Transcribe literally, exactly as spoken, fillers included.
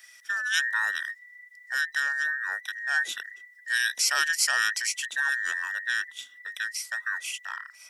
Your mother, her daily work and passion, the excited scientist to tell you how to hit against the house staff.